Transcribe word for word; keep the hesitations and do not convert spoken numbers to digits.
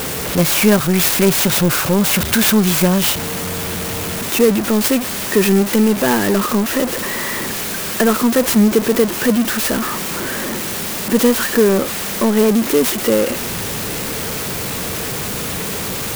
La sueur ruisselait sur son front, sur tout son visage. Tu as dû penser que je ne t'aimais pas, alors qu'en fait... Alors qu'en fait, ce n'était peut-être pas du tout ça. Peut-être que, en réalité, c'était...